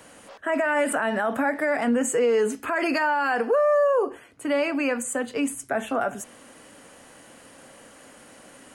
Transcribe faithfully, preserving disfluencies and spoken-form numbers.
Hi guys, I'm Elle Parker and this is Party God. Woo! Today we have such a special episode.